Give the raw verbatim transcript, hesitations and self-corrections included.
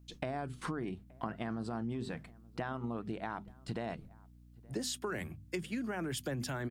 ad-free on Amazon Music. Download the app today. This spring, if you'd rather spend time